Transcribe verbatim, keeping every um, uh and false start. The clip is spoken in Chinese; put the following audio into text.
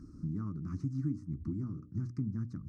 你要的，哪些机会是你不要的，你要跟人家讲